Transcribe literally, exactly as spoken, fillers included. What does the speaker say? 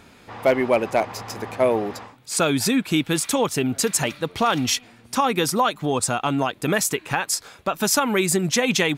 Very well adapted to the cold. So zookeepers taught him to take the plunge. Tigers like water, unlike domestic cats, but for some reason J J